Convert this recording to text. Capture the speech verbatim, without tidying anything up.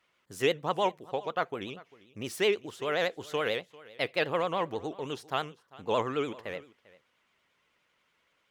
জেদ ভাৱৰ পোষকতা কৰি নিচেই ওচৰে ওচৰে একেধৰণৰ বহু অনুষ্ঠান গঢ় লৈ উঠে।